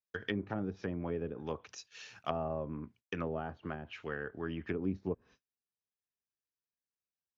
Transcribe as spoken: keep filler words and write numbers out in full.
in kind of the same way that it looked um, in the last match, where where you could at least look